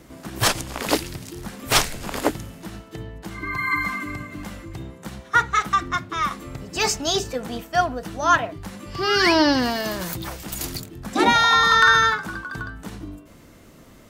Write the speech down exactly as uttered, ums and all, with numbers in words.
It just needs to be filled with water. Hmm. Ta-da!